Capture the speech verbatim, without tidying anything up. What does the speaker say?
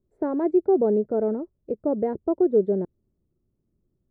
ସାମାଜିକ ବନୀକରଣ ଏକ ବ୍ୟାପକ ଯୋଜନା।